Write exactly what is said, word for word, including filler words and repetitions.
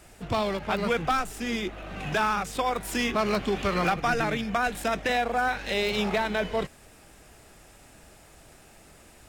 Paolo, a due tu. passi da Sorzi, parla tu per la, la palla rimbalza a terra e inganna il portiere.